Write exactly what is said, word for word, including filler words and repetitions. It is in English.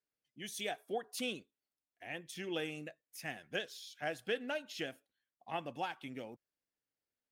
U C F fourteen, and Tulane ten. This has been Night Shift on the Black and Gold.